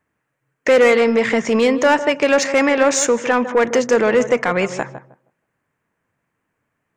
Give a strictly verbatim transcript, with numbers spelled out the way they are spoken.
Pero el envejecimiento hace que los gemelos sufran fuertes dolores de cabeza.